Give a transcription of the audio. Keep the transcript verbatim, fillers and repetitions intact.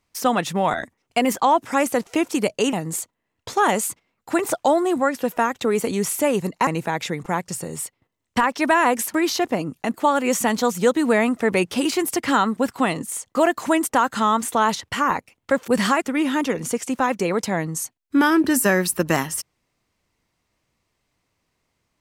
so much more. And is all priced at fifty to eighty cents. Plus, Quince only works with factories that use safe and manufacturing practices. Pack your bags, free shipping, and quality essentials you'll be wearing for vacations to come with Quince. Go to quince.com slash pack for with high three sixty-five day returns. Mom deserves the best.